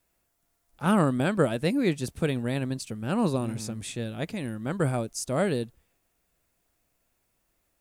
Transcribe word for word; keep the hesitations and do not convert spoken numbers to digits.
I don't remember. I think we were just putting random instrumentals on mm. or some shit. I can't even remember how it started.